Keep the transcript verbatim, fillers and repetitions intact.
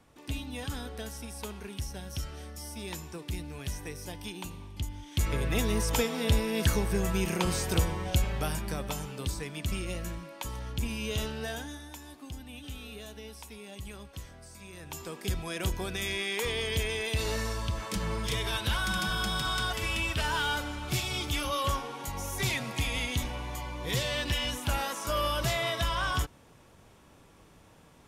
Piñatas y sonrisas, siento que no estés aquí. En el espejo veo mi rostro, va acabándose mi piel. Y en la agonía de este año, siento que muero con él. Llega Navidad y yo sin ti en esta soledad.